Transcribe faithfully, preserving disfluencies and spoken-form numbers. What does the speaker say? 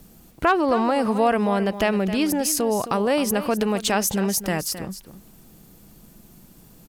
Правило, ми говоримо на теми бізнесу, але й знаходимо час на мистецтво.